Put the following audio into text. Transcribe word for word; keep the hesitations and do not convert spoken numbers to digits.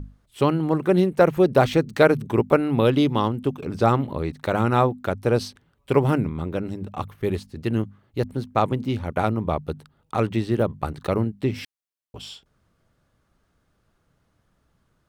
ژۄن مُلکَن ہٕنٛدِ طرفہٕ دہشت گرد گروپَن مٲلی معاونتُک الزام عائد کران آو قطرَس ترٛوہنَ منگن ہُنٛد اکھ فہرست دِنہٕ، یَتھ منٛز پابندی ہٹاونہٕ باپتھ الجزیرہ بنٛد کرُن تہِ شٲمِل اوس۔